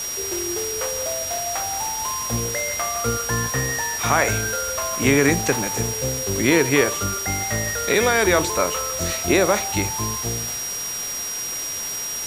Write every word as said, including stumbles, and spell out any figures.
Hæ, ég er internetið og ég er hér. Eiginlega er ég alls staðar. Ef ekki,